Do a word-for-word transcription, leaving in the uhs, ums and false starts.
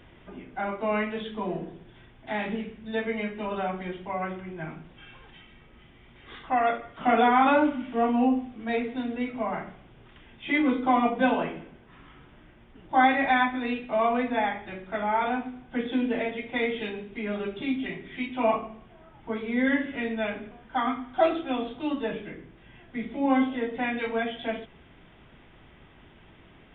are going to school, and he's living in Philadelphia as far as we know. Car Carlotta Drummel Mason Lee Park. She was called Billy. Quite an athlete, always active, Carlotta pursued the education field of teaching. She taught for years in the Coatesville School District before she attended Westchester